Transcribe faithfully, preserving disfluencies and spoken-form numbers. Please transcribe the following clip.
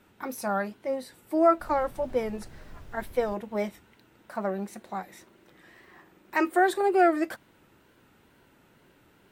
I'm sorry, those four colorful bins are filled with coloring supplies. I'm first going to go over the